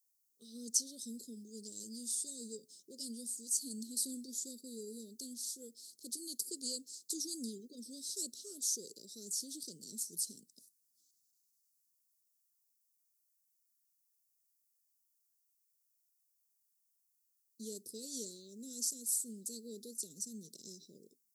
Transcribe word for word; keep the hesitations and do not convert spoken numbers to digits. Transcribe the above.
哦，其实很恐怖的，你需要有，我感觉浮潜它虽然不需要会游泳，但是它真的特别，就说你如果说害怕水的话，其实很难浮潜的。也可以啊，那下次你再给我多讲一下你的爱好了。